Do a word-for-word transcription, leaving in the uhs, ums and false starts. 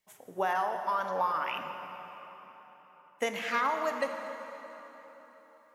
well online, then how would the